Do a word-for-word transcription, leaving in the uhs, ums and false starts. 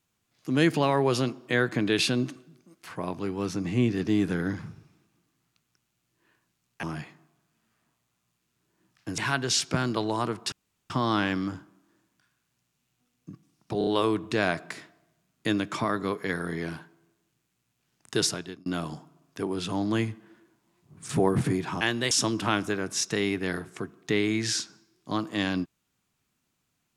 The Mayflower wasn't air-conditioned, probably wasn't heated either. And they had to spend a lot of time below deck in the cargo area. This I didn't know. That was only four feet high. And they sometimes they'd have to stay there for days on end.